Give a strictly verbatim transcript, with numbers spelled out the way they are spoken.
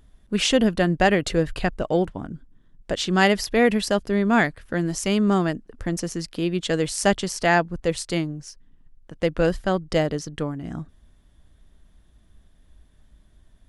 We should have done better to have kept the old one. But she might have spared herself the remark, for in the same moment the princesses gave each other such a stab with their stings that they both fell dead as a doornail.